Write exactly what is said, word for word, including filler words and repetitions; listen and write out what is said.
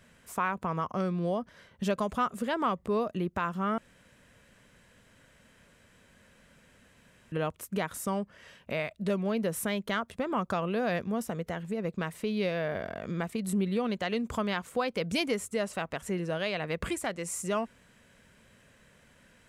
faire pendant un mois. Je comprends vraiment pas les parents. Leur petit garçon euh, de moins de cinq ans. Puis même encore là, euh, moi, ça m'est arrivé avec ma fille euh, ma fille du milieu. On est allé une première fois. Elle était bien décidée à se faire percer les oreilles. Elle avait pris sa décision.